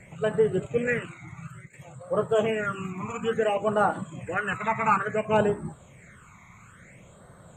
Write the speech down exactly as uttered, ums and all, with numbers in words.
ఇట్లాంటి వ్యక్తుల్ని ప్రోత్సహి ముందుకు తీసుకురాకుండా వాళ్ళని ఎక్కడక్కడ అణగదొక్కాలి.